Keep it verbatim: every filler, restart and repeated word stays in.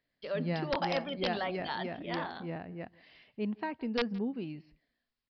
or do Yeah, yeah, everything yeah, like yeah, that. yeah, yeah, Yeah. yeah, yeah. In fact, in those movies,